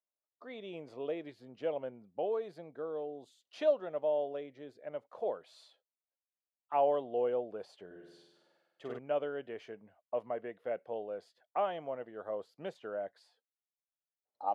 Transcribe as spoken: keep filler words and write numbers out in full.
Greetings, ladies and gentlemen, boys and girls, children of all ages, and of course, our loyal listers, to another edition of my Big Fat Pull List. I am one of your hosts, Mister X. I'm